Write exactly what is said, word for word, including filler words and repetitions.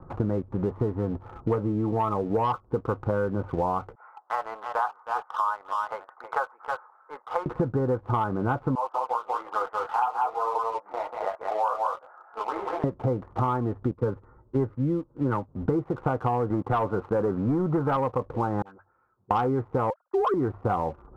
to make the decision whether you want to walk the preparedness walk and invest that time it takes. Because, because it takes a bit of time, and that's the most important reason to have that world can't get more. The reason it takes time is because if you, you know, basic psychology tells us that if you develop a plan by yourself, for yourself,